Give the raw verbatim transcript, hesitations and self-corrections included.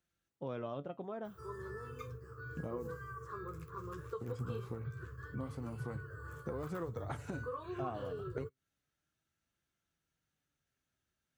¿O la otra cómo era? La otra. No se me fue. No se me fue. Te voy a hacer otra. Ah, bueno.